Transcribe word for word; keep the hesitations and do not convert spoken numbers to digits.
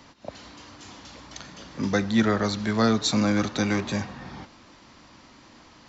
багира разбиваются на вертолете